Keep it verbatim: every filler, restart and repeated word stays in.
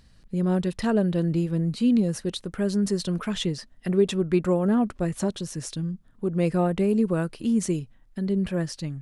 The amount of talent and even genius which the present system crushes, and which would be drawn out by such a system, would make our daily work easy and interesting.